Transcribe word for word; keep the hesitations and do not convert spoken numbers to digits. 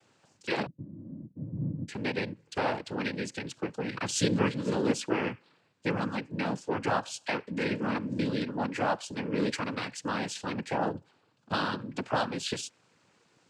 to, to one of these things quickly. I've seen versions of this where they run like no four drops, they run a million one drops, and they're really trying to maximize flame control. Um, the problem is just